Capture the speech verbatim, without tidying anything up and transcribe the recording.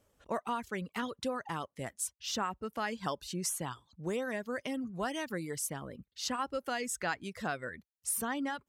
or offering outdoor outfits, Shopify helps you sell. Wherever and whatever you're selling, Shopify's got you covered. Sign up